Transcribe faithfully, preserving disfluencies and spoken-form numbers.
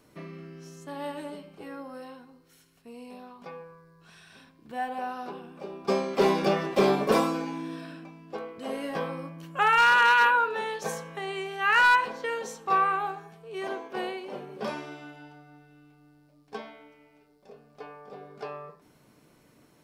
Say you will feel better. Do you promise me? I just want you to be.